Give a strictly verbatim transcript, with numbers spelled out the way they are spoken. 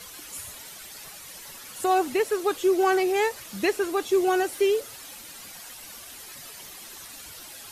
So if this is what you want to hear, this is what you want to see,